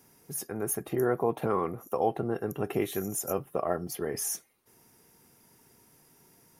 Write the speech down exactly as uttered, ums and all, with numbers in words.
and the satirical tone, the ultimate implications of the arms race.